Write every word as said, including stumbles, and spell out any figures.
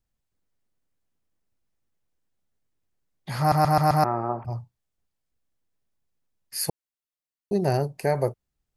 हाँ हाँ हाँ हाँ हाँ हाँ। सो ना, क्या बता।